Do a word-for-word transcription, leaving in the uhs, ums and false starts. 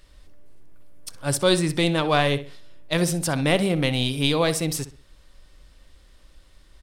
I suppose he's been that way ever since I met him, and he, he always seems to